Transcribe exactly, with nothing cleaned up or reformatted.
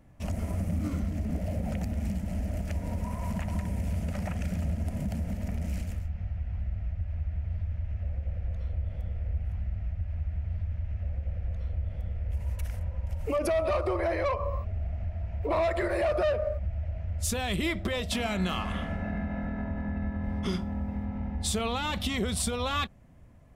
मैं जानता हूं तुम यही हो, बाहर क्यों नहीं आते? सही पहचाना। सुलाकी हूँ सुलाक